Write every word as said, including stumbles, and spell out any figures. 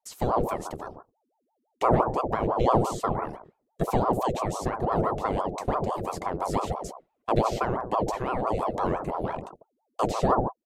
Film Festival. Directed by Leo Soren, the film features Sakamoto playing twenty of his compositions and is shot entirely in black and white. It showed